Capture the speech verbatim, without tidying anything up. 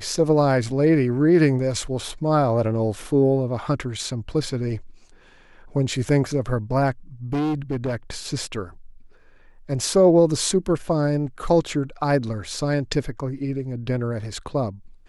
civilized lady reading this will smile at an old fool of a hunter's simplicity when she thinks of her black bead-bedecked sister. And so will the superfine, cultured idler scientifically eating a dinner at his club.